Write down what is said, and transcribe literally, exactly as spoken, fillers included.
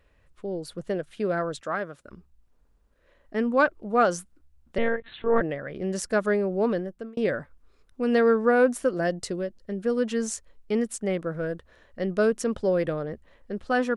fools within a few hours' drive of them. And what was there extraordinary in discovering a woman at the mere, when there were roads that led to it, and villages in its neighborhood, and boats employed on it, and pleasure